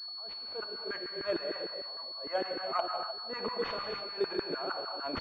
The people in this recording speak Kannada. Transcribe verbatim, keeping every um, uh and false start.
ಪ್ರಯಾಣಿಕ